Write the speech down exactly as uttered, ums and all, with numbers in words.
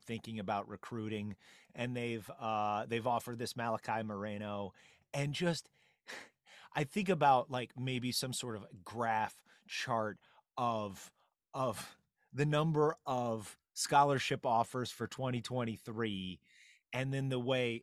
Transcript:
thinking about recruiting, and they've uh, they've offered this Malachi Moreno, and just I think about like maybe some sort of graph chart of of the number of scholarship offers for twenty twenty-three, and then the way